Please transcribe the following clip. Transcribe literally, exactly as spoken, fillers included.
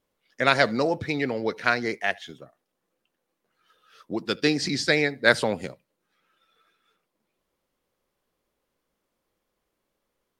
And I have no opinion on what Kanye's actions are. With the things he's saying, that's on him.